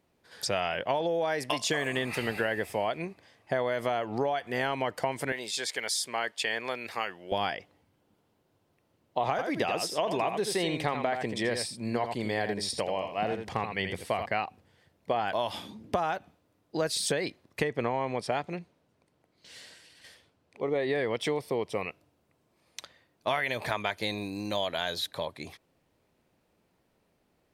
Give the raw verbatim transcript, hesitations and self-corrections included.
So I'll always be tuning in for McGregor fighting. However, right now, am I confident he's just going to smoke Chandler? No way. I hope, I hope he does. does. I'd, I'd love, love to see him come back and just knock him out in style. That'd pump me the fuck up. But, oh. but let's see. Keep an eye on what's happening. What about you? What's your thoughts on it? I reckon he'll come back in not as cocky.